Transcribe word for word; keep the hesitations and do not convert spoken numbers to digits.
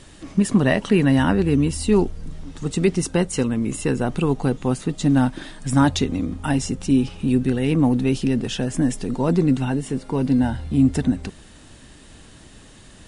Mi smo rekli i najavili emisiju, to će biti specijalna emisija zapravo koja je posvećena značajnim I C T jubilejima u dve hiljade šesnaestoj godini, dvadeset godina internetu.